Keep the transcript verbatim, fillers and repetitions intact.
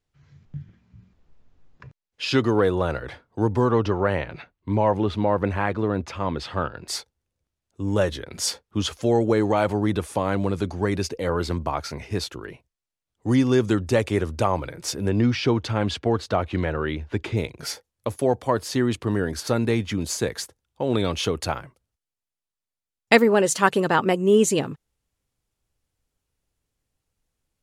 Sugar Ray Leonard, Roberto Duran, Marvelous Marvin Hagler, and Thomas Hearns. Legends, whose four-way rivalry defined one of the greatest eras in boxing history. Relive their decade of dominance in the new Showtime sports documentary, The Kings, a four-part series premiering Sunday, June sixth, only on Showtime. Everyone is talking about magnesium.